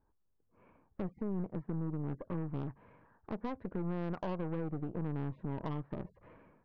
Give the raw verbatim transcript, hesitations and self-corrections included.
As soon as the meeting was over, I practically ran all the way to the international office.